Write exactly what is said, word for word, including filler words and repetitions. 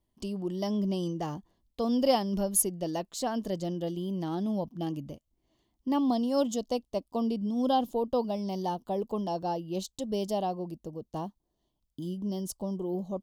T ಉಲ್ಲಂಘ್ನೆಯಿಂದ ತೊಂದ್ರೆ ಅನ್ಭವ್ಸಿದ್ದ ಲಕ್ಷಾಂತ್ರ ಜನ್ರಲ್ಲಿ ನಾನೂ ಒಬ್ನಾಗಿದ್ದೆ. ನಮ್ ಮನೆಯೋರ್ ಜೊತೆಗ್ ತೆಕ್ಕೊಂಡಿದ್ ನೂರಾರ್ ಫೋಟೋಗಳ್ನೆಲ್ಲ ಕಳ್ಕೊಂಡಾಗ ಎಷ್ಟ್ ಬೇಜಾರಾಗೋಗಿತ್ತು ಗೊತ್ತಾ? ಈಗ್ ನೆನ್ಸ್ಕೊಂಡ್ರೂ ಹೊಟ್ಟೆ